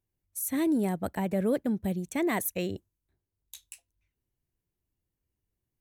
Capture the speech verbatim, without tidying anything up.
Saniya baƙa da roɗin fari tana tsaye.